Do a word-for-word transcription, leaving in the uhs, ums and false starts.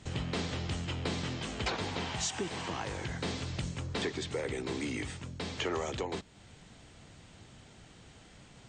Spitfire. Take this bag and leave. Turn around, don't look.